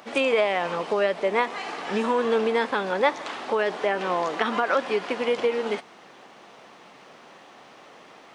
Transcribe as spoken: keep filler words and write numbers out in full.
ティーであのこうやってね、日本の皆さんがね、こうやってあの頑張ろうって言ってくれてるんです。